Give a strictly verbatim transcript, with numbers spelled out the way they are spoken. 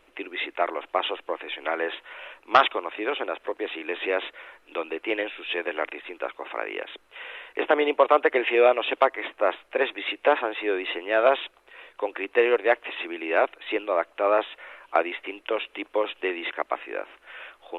visitar los pasos procesionales más conocidos en las propias iglesias donde tienen sus sedes las distintas cofradías. Es también importante que el ciudadano sepa que estas tres visitas han sido diseñadas con criterios de accesibilidad, siendo adaptadas a distintos tipos de discapacidad.